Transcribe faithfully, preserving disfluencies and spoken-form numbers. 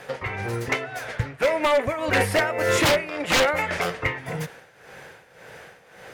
Though my world is ever changing,